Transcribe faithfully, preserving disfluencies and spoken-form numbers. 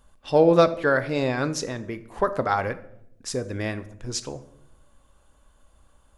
"Hold up your hands and be quick about it," said the man with the pistol.